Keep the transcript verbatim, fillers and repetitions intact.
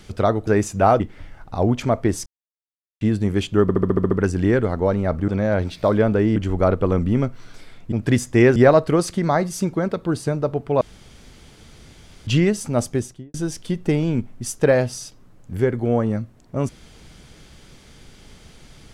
Eu trago esse dado, a última pesquisa do investidor brasileiro, agora em abril, né? A gente está olhando aí, divulgado pela Ambima, com tristeza, e ela trouxe que mais de cinquenta por cento da população diz nas pesquisas que tem estresse, vergonha, ansiedade.